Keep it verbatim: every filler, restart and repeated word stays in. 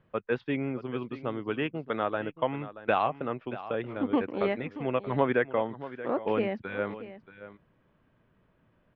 Und deswegen sind wir so ein bisschen am Überlegen, wenn er alleine kommen darf, in Anführungszeichen, dann wird er jetzt yeah. nächsten Monat nochmal wieder kommen. Okay. Und ähm, okay.